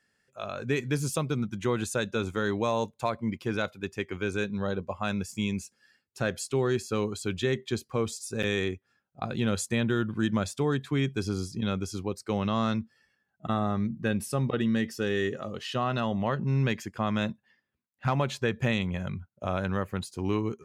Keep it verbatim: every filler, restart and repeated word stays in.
Uh, they, this is something that the Georgia site does very well, talking to kids after they take a visit and write a behind the scenes type story. So, so Jake just posts a, uh, you know, standard read my story tweet. This is, you know, this is what's going on. Um, then somebody makes a, uh, Sean L. Martin makes a comment, how much they paying him, uh, in reference to Louis,